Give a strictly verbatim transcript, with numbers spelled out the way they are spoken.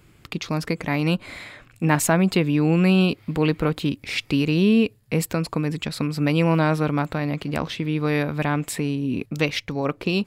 členské krajiny. Na samite v júni boli proti štyri. Estonsko medzičasom zmenilo názor, má to aj nejaký ďalší vývoj v rámci vé štyri.